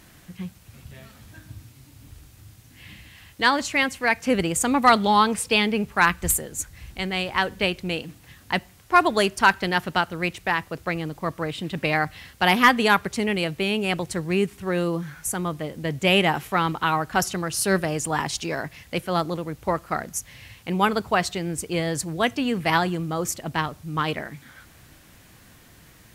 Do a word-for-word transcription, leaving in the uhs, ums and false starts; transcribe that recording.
Okay. Okay. Knowledge transfer activities, some of our long-standing practices, and they outdate me. I probably talked enough about the reach back with bringing the corporation to bear, but I had the opportunity of being able to read through some of the, the data from our customer surveys last year. They fill out little report cards. And one of the questions is, what do you value most about MITRE?